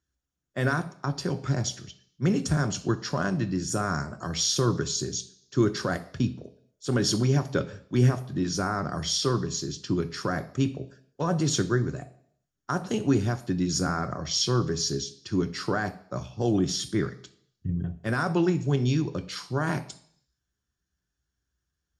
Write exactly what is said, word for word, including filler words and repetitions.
And I, I tell pastors, many times we're trying to design our services to attract people. Somebody said, we have to, we have to design our services to attract people. Well, I disagree with that. I think we have to design our services to attract the Holy Spirit. Amen. And I believe when you attract